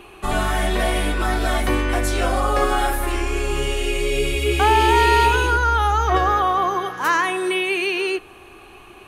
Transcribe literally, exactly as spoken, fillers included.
I lay my life at your feet. Oh, I need